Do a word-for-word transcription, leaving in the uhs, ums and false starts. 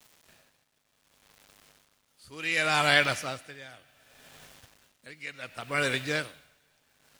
சூரியநாராயண சாஸ்திரியார் என்கின்ற தமிழறிஞர்